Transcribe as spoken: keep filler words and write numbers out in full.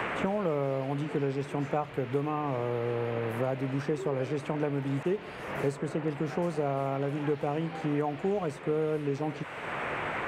On dit que la gestion de parc demain euh, va déboucher sur la gestion de la mobilité. Est-ce que c'est quelque chose à la ville de Paris qui est en cours? Est-ce que les gens qui